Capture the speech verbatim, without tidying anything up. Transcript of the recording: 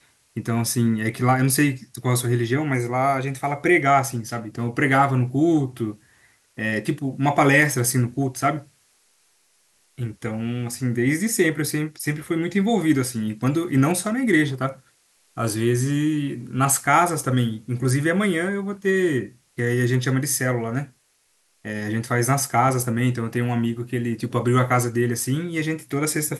Então, assim, é que lá, eu não sei qual é a sua religião, mas lá a gente fala pregar, assim, sabe? Então eu pregava no culto, é, tipo uma palestra, assim, no culto, sabe? Então, assim, desde sempre, eu sempre, sempre fui muito envolvido, assim, e quando, e não só na igreja, tá? Às vezes nas casas também. Inclusive amanhã eu vou ter, que aí a gente chama de célula, né? É, a gente faz nas casas também, então eu tenho um amigo que ele, tipo, abriu a casa dele assim, e a gente toda sexta,